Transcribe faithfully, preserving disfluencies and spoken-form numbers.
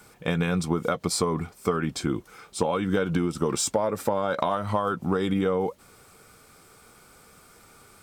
and ends with episode thirty-two. So all you've got to do is go to Spotify, iHeartRadio,